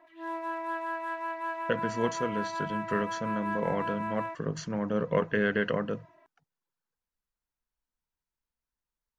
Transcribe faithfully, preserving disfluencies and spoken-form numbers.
Episodes are listed in production number order, not production order or air date order.